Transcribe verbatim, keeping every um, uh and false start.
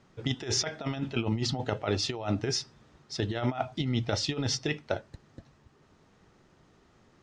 repite exactamente lo mismo que apareció antes, se llama imitación estricta.